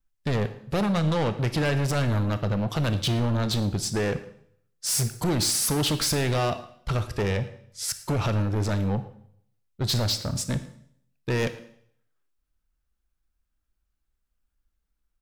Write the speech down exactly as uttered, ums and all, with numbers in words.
で、バルマンの歴代デザイナーの中でもかなり重要な人物で、すっごい装飾性が高くて、すっごい派手なデザインを打ち出してたんですね。で、